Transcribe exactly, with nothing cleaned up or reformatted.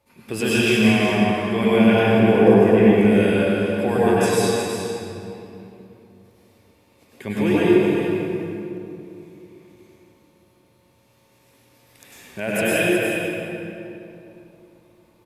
position on going back and forth, getting the coordinates complete. That's it.